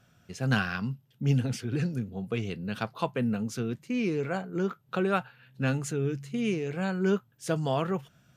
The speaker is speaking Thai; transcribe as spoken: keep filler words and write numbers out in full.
สนามมีหนังสือเล่มหนึ่งผมไปเห็นนะครับเขาเป็นหนังสือที่ระลึกเขาเรียกว่าหนังสือที่ระลึกสมรภูมิ